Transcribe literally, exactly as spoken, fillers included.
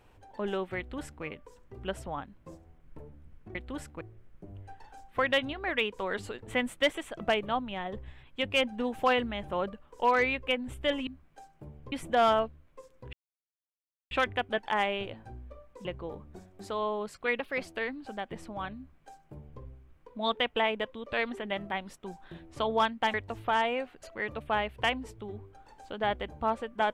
all over two squared plus one over two squared. For the numerator, so since this is a binomial, you can do FOIL method, or you can still use the shortcut that I let go. So square the first term, so that is one. Multiply the two terms and then times two. So one times square root of five, square root of five times two. So that it posit that